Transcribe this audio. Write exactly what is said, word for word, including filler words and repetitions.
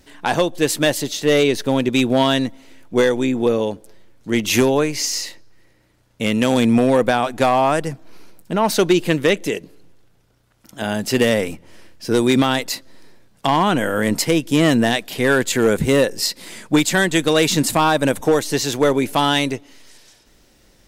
I hope this message today is going to be one where we will rejoice in knowing more about God and also be convicted uh, today so that we might honor and take in that character of His. We turn to Galatians five, and of course this is where we find